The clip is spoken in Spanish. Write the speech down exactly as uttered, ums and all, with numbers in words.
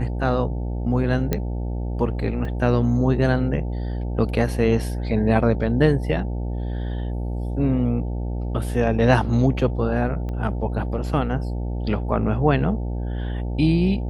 estado muy grande, porque en un estado muy grande lo que hace es generar dependencia. Mm, o sea, le das mucho poder a pocas personas, lo cual no es bueno. Y